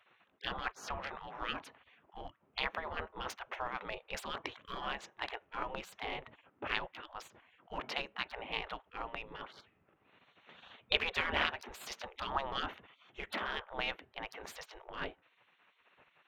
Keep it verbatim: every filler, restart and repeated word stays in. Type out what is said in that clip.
Am I Sergeant Alright? Or everyone must approve of me. It's like the eyes that can only stand pale colours, or teeth that can handle only muffs. If you don't have a consistent goal in life, you can't live in a consistent way.